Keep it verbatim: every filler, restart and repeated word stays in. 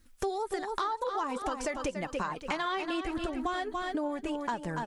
Fools and all the wise folks are dignified, and I neither the one nor the other.